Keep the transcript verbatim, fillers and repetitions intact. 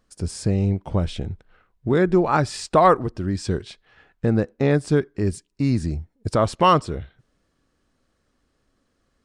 It's the same question. Where do I start with the research? And the answer is easy. It's our sponsor.